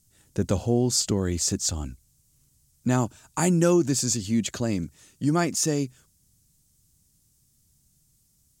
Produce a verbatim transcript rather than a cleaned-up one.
that the whole story sits on. Now, I know this is a huge claim. You might say,